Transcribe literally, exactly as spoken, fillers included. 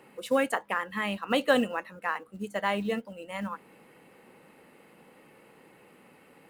ช่วยจัดการให้ค่ะไม่เกินหนึ่งวันทำการคุณพี่จะได้เรื่องตรงนี้แน่นอน